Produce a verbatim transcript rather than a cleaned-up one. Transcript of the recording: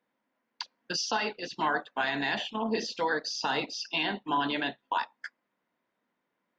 The site is marked by a National Historic Sites and Monument plaque.